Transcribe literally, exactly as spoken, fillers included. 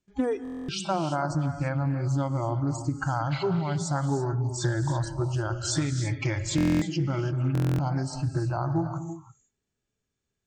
Šta o raznim temama iz ove oblasti kažu moje sagovornice gospođa Ksenija Kecić, balerina, baletski pedagog,